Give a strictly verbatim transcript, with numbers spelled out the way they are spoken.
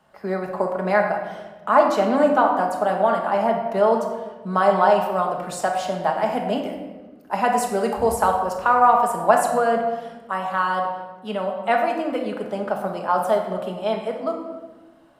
career with corporate America. I genuinely thought that's what I wanted. I had built my life around the perception that I had made it. I had this really cool Southwest Power office in Westwood. I had, you know, everything that you could think of from the outside looking in. It looked